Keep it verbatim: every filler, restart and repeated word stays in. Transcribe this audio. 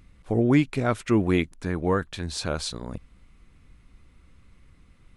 For week after week they worked incessantly.